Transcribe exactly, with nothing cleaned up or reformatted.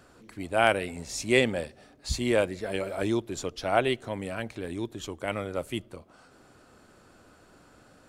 Guidare insieme sia diciamo, aiuti sociali come anche gli aiuti sul canone d'affitto.